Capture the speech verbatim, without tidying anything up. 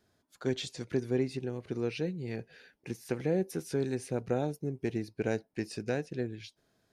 В качестве предварительного предложения представляется целесообразным переизбирать Председателя лишь